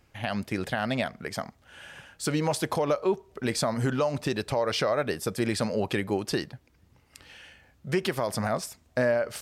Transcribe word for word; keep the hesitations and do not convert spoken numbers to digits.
hem till träningen liksom. Så vi måste kolla upp liksom, hur lång tid det tar att köra dit så att vi liksom åker i god tid. Vilket fall som helst. Eh,